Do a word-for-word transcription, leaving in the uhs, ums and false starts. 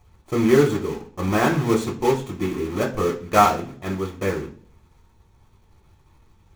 Some years ago, a man who was supposed to be a leper died and was buried.